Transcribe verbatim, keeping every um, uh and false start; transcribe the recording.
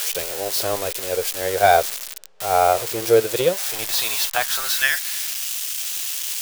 interesting. It won't sound like any other snare you have. Uh, hope you enjoyed the video. If you need to see any specs on the snare,